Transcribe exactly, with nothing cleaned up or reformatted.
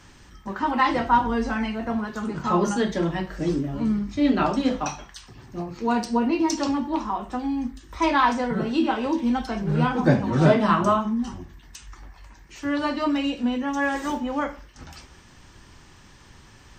我看过大姐发朋友圈那个蒸的蒸的好。头次蒸还可以啊，嗯，这个脑力好。我我那天蒸的不好，蒸太大劲儿了，一点油皮那根子样都没有。全长了，吃的就没没这个肉皮味儿。